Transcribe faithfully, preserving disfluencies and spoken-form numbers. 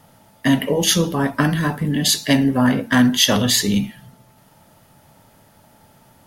And also by unhappiness, envy, and jealousy.